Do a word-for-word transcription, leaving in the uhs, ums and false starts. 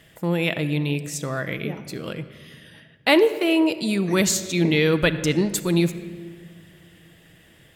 Definitely a unique story, yeah. Julie. Anything you wished you knew but didn't when you